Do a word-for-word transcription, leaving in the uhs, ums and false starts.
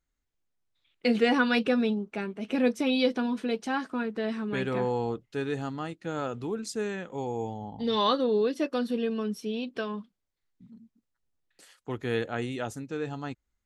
El té de Jamaica me encanta. Es que Roxanne y yo estamos flechadas con el té de Jamaica. Pero, ¿té de Jamaica dulce o...? No, dulce con su limoncito. Porque ahí hacen té de Jamaica.